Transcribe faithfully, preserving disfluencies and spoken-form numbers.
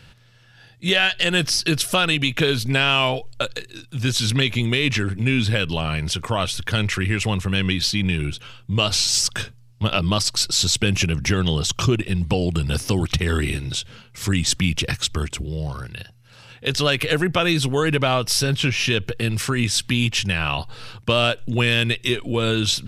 Yeah, and it's it's funny because now uh, this is making major news headlines across the country. Here's one from N B C News. Musk, uh, Musk's suspension of journalists could embolden authoritarians, free speech experts warn. It's like everybody's worried about censorship and free speech now, but when it was